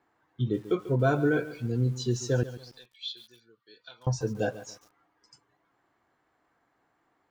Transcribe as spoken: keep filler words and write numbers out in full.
Il est peu probable qu'une amitié sérieuse ait pu se développer avant cette date.